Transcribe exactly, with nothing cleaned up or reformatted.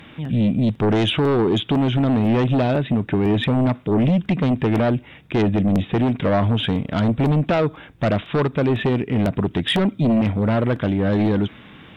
Y, y por eso esto no es una medida aislada, sino que obedece a una política integral que desde el Ministerio del Trabajo se ha implementado para fortalecer en la protección y mejorar la calidad de vida de los